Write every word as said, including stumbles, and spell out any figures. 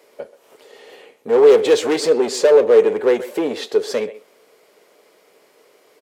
You know, we have just recently celebrated the great feast of Saint